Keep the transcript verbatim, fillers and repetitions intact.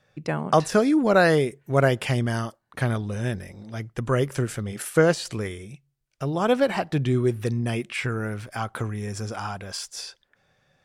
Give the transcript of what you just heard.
You don't. I'll tell you what I what I came out kind of learning, like the breakthrough for me. Firstly, a lot of it had to do with the nature of our careers as artists.